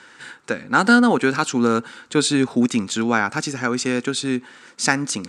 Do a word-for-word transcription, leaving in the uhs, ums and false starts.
对，然后当然呢，我觉得它除了就是湖景之外啊，它其实还有一些就是山景，